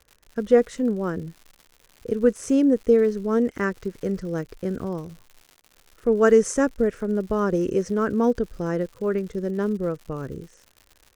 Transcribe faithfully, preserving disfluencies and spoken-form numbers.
Objection one. It would seem that there is one active intellect in all. For what is separate from the body is not multiplied according to the number of bodies,